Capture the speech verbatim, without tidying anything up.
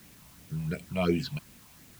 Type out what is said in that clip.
knows me.